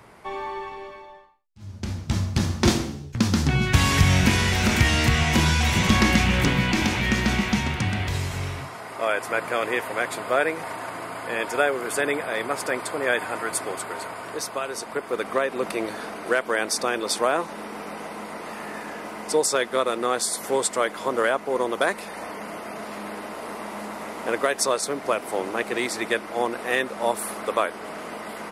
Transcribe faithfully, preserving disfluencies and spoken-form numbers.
Hi, it's Matt Cohen here from Action Boating, and today we're presenting a Mustang twenty-eight hundred Sports Cruiser. This boat is equipped with a great looking wraparound stainless rail. It's also got a nice four-stroke Honda outboard on the back and a great size swim platform, make it easy to get on and off the boat.